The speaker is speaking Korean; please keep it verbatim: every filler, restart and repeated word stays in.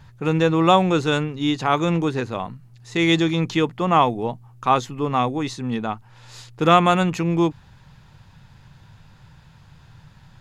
그런데 놀라운 것은 이 작은 곳에서 세계적인 기업도 나오고 가수도 나오고 있습니다. 드라마는 중국